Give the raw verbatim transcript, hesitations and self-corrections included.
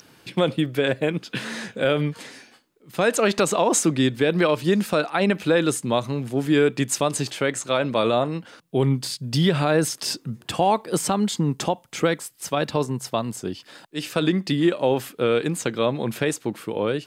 Money Band. Ähm, falls euch das auch so geht, werden wir auf jeden Fall eine Playlist machen, wo wir die zwanzig Tracks reinballern. Und die heißt Talk Assumption Top Tracks zwanzig zwanzig. Ich verlinke die auf äh, Instagram und Facebook für euch.